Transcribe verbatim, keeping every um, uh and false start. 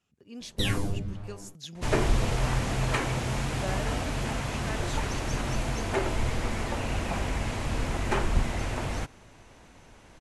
inesperamos, porque ele se desmotivou para